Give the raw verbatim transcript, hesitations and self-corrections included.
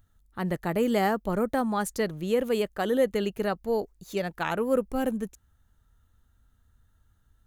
அந்த கடையில பரோட்டா மாஸ்டர் வியர்வைய கல்லுல தெளிக்கிறப்போ எனக்கு அருவருப்பா இருந்துச்சு.